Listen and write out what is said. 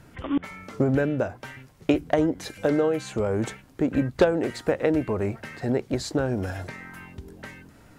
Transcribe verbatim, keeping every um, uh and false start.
Remember, it ain't a nice road, but you don't expect anybody to nick your snowman.